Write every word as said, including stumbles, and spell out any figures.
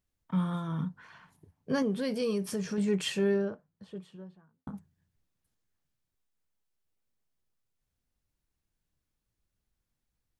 啊，那你最近一次出去吃是吃的啥呢？